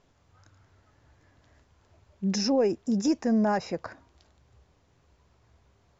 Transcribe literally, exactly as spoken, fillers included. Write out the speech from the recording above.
джой иди ты нафиг